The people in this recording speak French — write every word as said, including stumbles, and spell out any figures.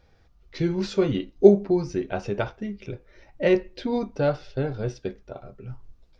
Que vous soyez opposé à cet article est tout à fait respectable.